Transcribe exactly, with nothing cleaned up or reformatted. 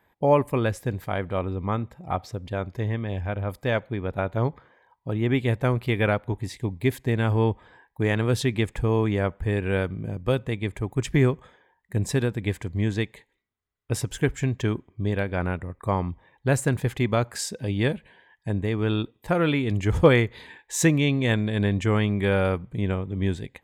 All for less than five dollars a month. आप सब जानते हैं, मैं हर हफ्ते आपको ये बताता हूँ और ये भी कहता हूँ कि अगर आपको किसी को गिफ्ट देना हो, कोई एनिवर्सरी गिफ्ट हो या फिर बर्थडे गिफ्ट हो, कुछ भी हो, consider the gift of music, a subscription to मेरा गाना dot com, less than fifty bucks a year, and they will thoroughly enjoy singing and, and enjoying, uh, you know, the music.